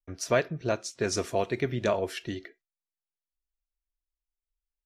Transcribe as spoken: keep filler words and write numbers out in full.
Am zweiten Platz der sofortige Wiederaufstieg.